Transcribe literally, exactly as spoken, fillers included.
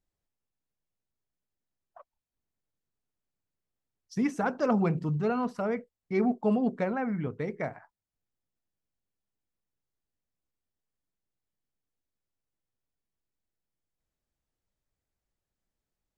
Sí, exacto, la juventud de ahora no sabe qué, bu- cómo buscar en la biblioteca.